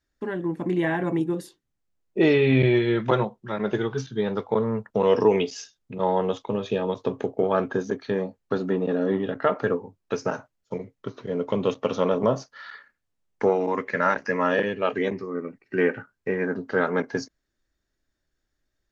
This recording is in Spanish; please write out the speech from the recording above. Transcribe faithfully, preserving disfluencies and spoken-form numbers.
con algún familiar o amigos. Eh, bueno, realmente creo que estoy viviendo con unos roomies. No nos conocíamos tampoco antes de que pues viniera a vivir acá, pero pues nada, son- pues, estoy viviendo con dos personas más, porque nada, el tema del arriendo, del alquiler, eh, realmente es